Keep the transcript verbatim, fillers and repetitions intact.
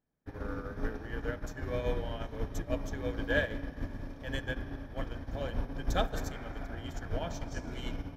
We're, we're up two oh on up two oh today, and then the, one of the probably the toughest team of the three, Eastern Washington. We